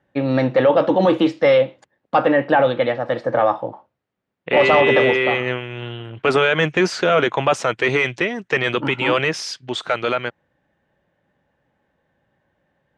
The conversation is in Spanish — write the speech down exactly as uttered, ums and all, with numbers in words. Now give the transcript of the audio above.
mente loca. ¿Tú cómo hiciste para tener claro que querías hacer este trabajo? ¿O es algo que te gusta? Em, pues obviamente es- hablé con bastante gente, teniendo Ujú. opiniones, buscando la mejor